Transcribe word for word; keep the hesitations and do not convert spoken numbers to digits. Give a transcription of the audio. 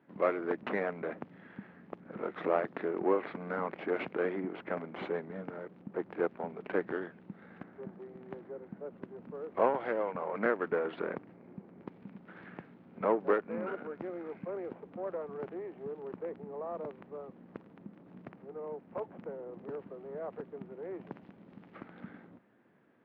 anybody they can. To, it looks like uh, Wilson announced yesterday he was coming to see me, and I picked it up on the ticker. Did he uh, get in touch with you first? Oh, hell no, never does that. No, Britain. David, we're giving you plenty of support on Rhodesia, and we're taking a lot of, uh, you know, poke stand here from the Africans in Asia.